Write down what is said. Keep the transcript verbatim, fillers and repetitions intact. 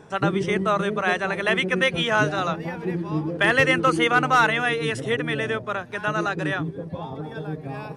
ਸਾਡਾ ਵਿਸ਼ੇਸ਼ ਤੌਰ 'ਤੇ ਉਪਰਾਇਆ ਚੱਲ ਗਿਆ। ਲੈ ਵੀ ਕਿਤੇ ਕੀ ਹਾਲ ਚਾਲ ਆ? ਪਹਿਲੇ ਦਿਨ ਤੋਂ ਸੇਵਾ ਨਿਭਾ ਰਹੇ ਹੋ ਇਸ ਖੇਡ ਮੇਲੇ ਦੇ ਉੱਪਰ, ਕਿੱਦਾਂ ਦਾ ਲੱਗ ਰਿਹਾ?